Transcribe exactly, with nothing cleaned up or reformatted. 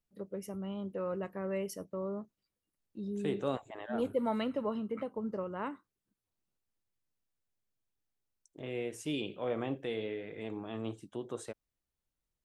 nuestro pensamiento, la cabeza, todo. Sí, Y todo en en general. este momento vos intentas controlar. Eh, sí, obviamente en, en el instituto se